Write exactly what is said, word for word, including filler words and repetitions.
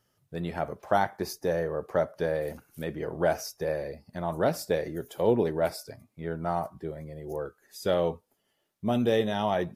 Then you have a practice day or a prep day, maybe a rest day. And on rest day, you're totally resting. You're not doing any work. So Monday now, I,